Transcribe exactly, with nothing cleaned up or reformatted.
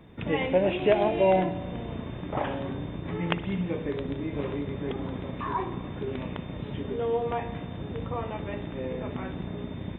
They finished it up all. No, Max, you can't have it.